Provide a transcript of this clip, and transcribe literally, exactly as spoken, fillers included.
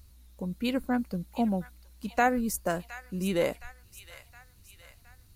con Peter Frampton como guitarrista líder.